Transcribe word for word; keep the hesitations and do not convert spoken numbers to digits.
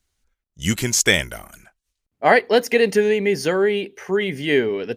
you can stand on. All right, let's get into the Missouri preview. The